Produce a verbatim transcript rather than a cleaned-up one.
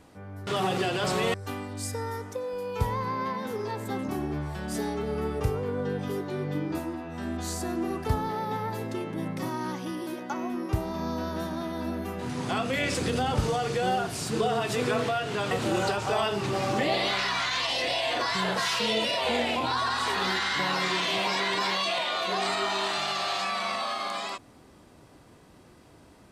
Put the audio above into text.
Kami segenap keluarga Mbah Haji Karman kami mengucapkan